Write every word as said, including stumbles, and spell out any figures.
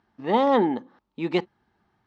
Then you get